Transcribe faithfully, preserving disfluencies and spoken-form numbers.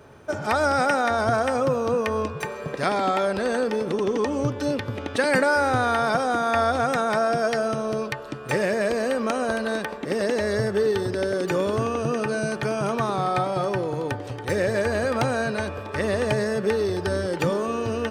आओ ध्यान विभूत चढ़ाओ हे मन हे विद जोग कमाओ हे मन हे विद जोग